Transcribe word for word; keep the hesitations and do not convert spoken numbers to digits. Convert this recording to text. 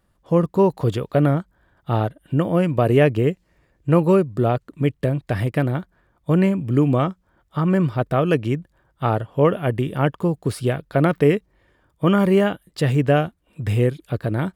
ᱦᱚᱲᱠᱚ ᱠᱷᱚᱡᱚᱜ ᱠᱟᱱᱟ ᱟᱨ ᱱᱚᱜᱚᱭ ᱵᱟᱨᱭᱟ ᱜᱮ ᱱᱚᱜᱚᱭ ᱵᱞᱚᱠ ᱢᱤᱫᱴᱟᱝ ᱛᱟᱦᱮᱸ ᱠᱟᱱᱟ ᱚᱱᱮ ᱵᱞᱩᱢᱟ ᱟᱢᱮᱢ ᱦᱟᱛᱟᱣ ᱞᱟᱹᱜᱤᱫ ᱟᱨ ᱦᱚᱲ ᱟᱹᱰᱤ ᱟᱸᱴ ᱠᱚ ᱠᱩᱥᱤᱭᱟᱜ ᱠᱟᱱᱟᱛᱮ ᱚᱱᱟᱨᱮᱭᱟᱜ ᱪᱟᱦᱤᱫᱟ ᱰᱷᱮᱨ ᱟᱠᱟᱱᱟ ᱾